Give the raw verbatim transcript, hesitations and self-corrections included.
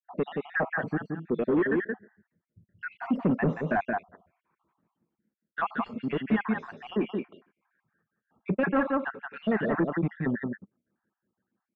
failure. I can miss that. Oh, maybe I'm a mistake. It doesn't matter everything.